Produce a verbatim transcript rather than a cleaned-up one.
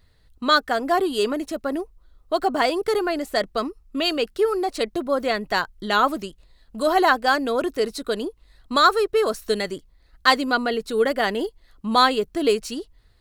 మా కంగారు ఏమని చెప్పను? ఒక భయంకరమైన సర్పం మేమెక్కి ఉన్న చెట్టుబోదె అంత లావుది గుహలాగా నోరు తెరుచుకుని మావైపే వస్తున్నది అది మమ్మల్ని చూడగానే మా ఎత్తు లేచి.